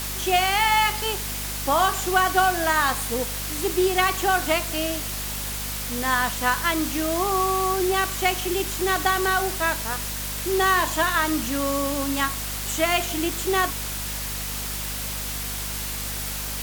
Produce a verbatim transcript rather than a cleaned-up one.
Ciechy poszła do lasu zbierać orzechy. Nasza Andziunia, prześliczna dama uchacha. Nasza Andziunia, prześliczna